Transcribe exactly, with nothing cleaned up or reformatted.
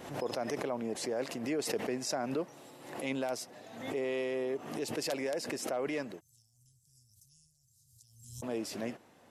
importante que la Universidad del Quindío esté pensando en las eh, especialidades que está abriendo. Medicina